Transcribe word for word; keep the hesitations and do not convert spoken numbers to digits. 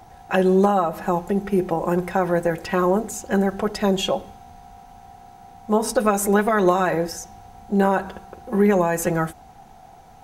I love helping people uncover their talents and their potential. Most of us live our lives not realizing our